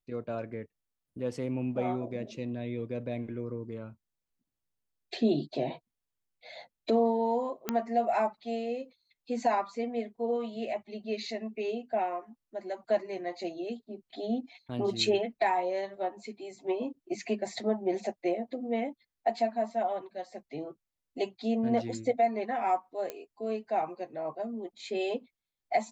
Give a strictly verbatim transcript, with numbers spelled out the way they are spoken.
सकते हो टारगेट, जैसे मुंबई हो गया, चेन्नई हो गया, बेंगलोर हो गया। ठीक है, तो मतलब आपके हिसाब से मेरे को ये एप्लीकेशन पे काम मतलब कर लेना चाहिए, क्योंकि हाँ जी। मुझे टायर वन सिटीज में इसके कस्टमर मिल सकते हैं, तो मैं अच्छा खासा अर्न कर सकती हूँ। हाँ लेकिन जी। उससे पहले ना आपको एक काम करना होगा, मुझे